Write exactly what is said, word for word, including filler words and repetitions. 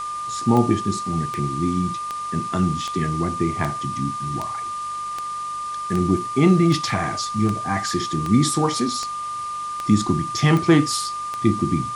A small business owner can read and understand what they have to do and why. And within these tasks, you have access to resources. These could be templates. These could be